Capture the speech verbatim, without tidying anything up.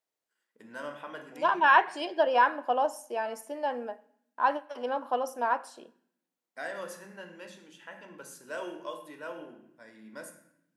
انما محمد لا ما هنيدي. عادش يقدر يا عم، خلاص يعني السنة الم... عادل إمام خلاص ما عادش. ايوه سنا ماشي مش حاكم، بس لو قصدي لو هيمثل